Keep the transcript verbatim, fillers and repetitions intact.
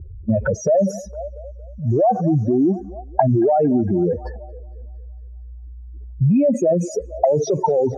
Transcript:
make a sense what we do and why we do it. B S S, also called